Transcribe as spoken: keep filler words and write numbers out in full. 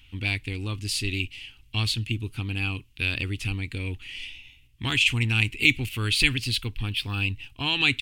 I'm back there. Love the city. Awesome people coming out uh, every time I go. March twenty-ninth, April first, San Francisco Punchline. All my